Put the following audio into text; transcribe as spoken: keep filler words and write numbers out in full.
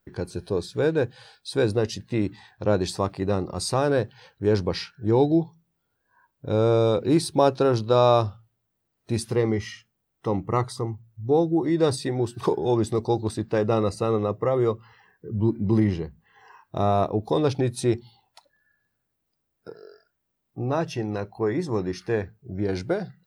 Kad se to svede, sve znači ti radiš svaki dan asane, vježbaš jogu e, i smatraš da ti stremiš tom praksom Bogu i da si mu, ovisno koliko si taj dan asana napravio, bliže. A, u konačnici, način na koji izvodiš te vježbe